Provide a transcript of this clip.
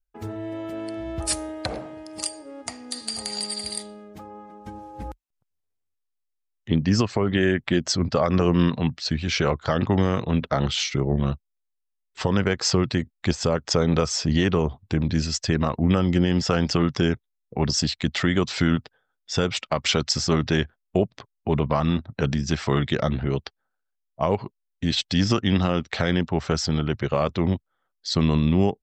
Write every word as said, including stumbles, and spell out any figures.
In dieser Folge geht es unter anderem um psychische Erkrankungen und Angststörungen. Vorneweg sollte gesagt sein, dass jeder, dem dieses Thema unangenehm sein sollte oder sich getriggert fühlt, selbst abschätzen sollte, ob oder wann er diese Folge anhört. Auch ist dieser Inhalt keine professionelle Beratung, sondern nur